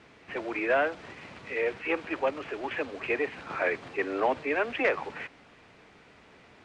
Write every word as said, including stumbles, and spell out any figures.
Seguridad, eh, siempre y cuando se usen mujeres eh, que no tienen riesgo.